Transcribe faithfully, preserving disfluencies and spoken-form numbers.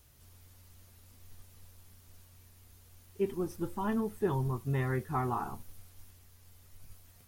It was the final film of Mary Carlisle.